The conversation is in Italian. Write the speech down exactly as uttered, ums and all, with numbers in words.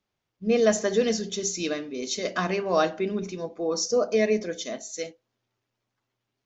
Nella stagione successiva, invece, arrivò al penultimo posto e retrocesse.